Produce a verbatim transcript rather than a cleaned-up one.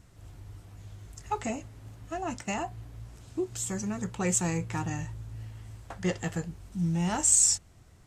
Okay, I like that. Oops, there's another place I got a bit of a mess.